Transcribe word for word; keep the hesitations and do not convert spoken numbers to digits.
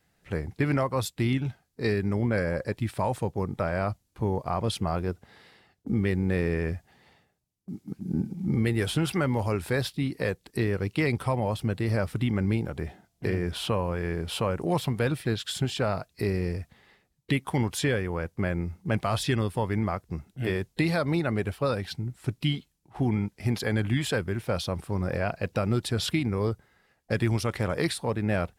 plan. Det vil nok også dele øh, nogle af, af de fagforbund, der er på arbejdsmarkedet. Men, øh, men jeg synes, man må holde fast i, at øh, regeringen kommer også med det her, fordi man mener det. Mm. Øh, så, øh, så et ord som valgflæsk, synes jeg, øh, det konnoterer jo, at man, man bare siger noget for at vinde magten. Mm. Øh, det her mener Mette Frederiksen, fordi hun, hendes analyse af velfærdssamfundet er, at der er nødt til at ske noget af det, hun så kalder ekstraordinært,